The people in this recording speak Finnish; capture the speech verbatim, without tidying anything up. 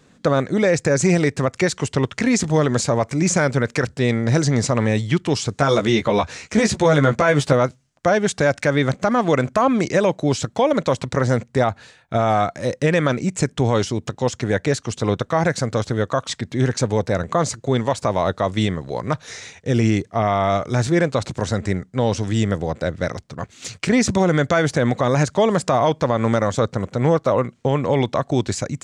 Tämän yleistä ja siihen liittyvät keskustelut kriisipuhelimessa ovat lisääntyneet, kerrottiin Helsingin Sanomien jutussa tällä viikolla. Kriisipuhelimen päivystävät Päivystäjät kävivät tämän vuoden tammi-elokuussa kolmetoista prosenttia ää, enemmän itsetuhoisuutta koskevia keskusteluita kahdeksantoista kaksikymmentäyhdeksän-vuotiaiden kanssa kuin vastaavaan aikaan viime vuonna. Eli ää, lähes viisitoista prosentin nousu viime vuoteen verrattuna. Kriisipuhelimen päivystäjän mukaan lähes kolmesataa auttavaan numeroon soittanutta nuorta on, on ollut akuutissa